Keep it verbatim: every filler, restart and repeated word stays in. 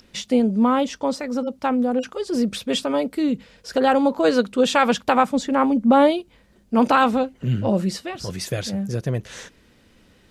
estende mais, consegues adaptar melhor as coisas e percebes também que, se calhar, uma coisa que tu achavas que estava a funcionar muito bem, não estava, uhum. ou vice-versa. Ou vice-versa, é. Exatamente.